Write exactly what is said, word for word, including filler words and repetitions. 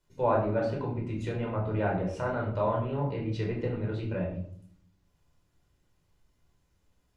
Partecipò a diverse competizioni amatoriali a San Antonio e ricevette numerosi premi.